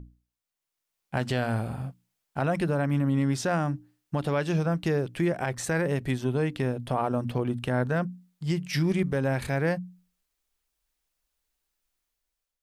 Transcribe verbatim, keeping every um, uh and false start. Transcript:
عجب. الان که دارم اینو می‌نویسم متوجه شدم که توی اکثر اپیزودایی که تا الان تولید کردم یه جوری بالاخره